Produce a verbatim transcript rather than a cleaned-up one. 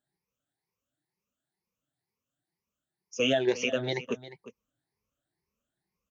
Sí, algo así también es.